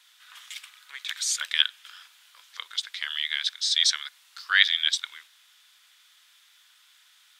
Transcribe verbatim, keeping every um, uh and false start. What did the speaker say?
Let me take a second. I'll focus the camera. You guys can see some of the craziness that we